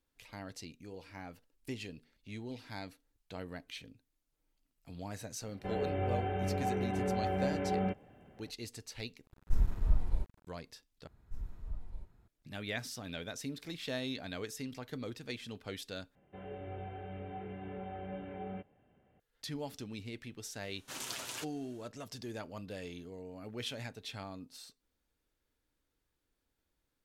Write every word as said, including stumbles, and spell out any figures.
clarity, you'll have vision, you will have direction. And why is that so important? Well, it's because it leads into my third tip, which is to take right direction. Now, yes, I know that seems cliche. I know it seems like a motivational poster. Too often we hear people say, oh, I'd love to do that one day, or I wish I had the chance.